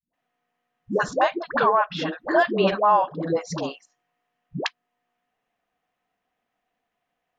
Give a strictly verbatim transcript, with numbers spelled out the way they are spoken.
Suspected corruption could be involved in this case.